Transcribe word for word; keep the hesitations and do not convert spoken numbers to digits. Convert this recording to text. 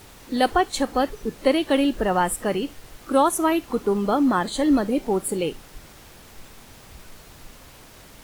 लपतछपत उत्तरेकडील प्रवास करीत क्रॉसव्हाईट कुटुंब मार्शलमध्ये पोचले.